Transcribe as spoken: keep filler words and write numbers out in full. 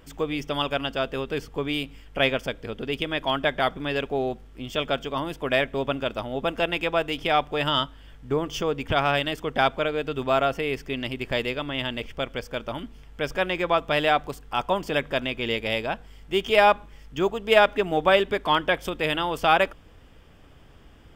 इसको भी इस्तेमाल करना चाहते हो तो इसको भी ट्राई कर सकते हो। तो देखिए मैं कॉन्टैक्ट ऑप्टिमाइज़र को इंस्टॉल कर चुका हूँ, इसको डायरेक्ट ओपन करता हूँ। ओपन करने के बाद देखिए आपको यहाँ डोंट शो दिख रहा है ना, इसको टैप करोगे तो दोबारा से स्क्रीन नहीं दिखाई देगा। मैं यहाँ नेक्स्ट पर प्रेस करता हूँ। प्रेस करने के बाद पहले आपको अकाउंट सेलेक्ट करने के लिए कहेगा। देखिए आप जो कुछ भी आपके मोबाइल पे कॉन्टैक्ट्स होते हैं ना, वो सारे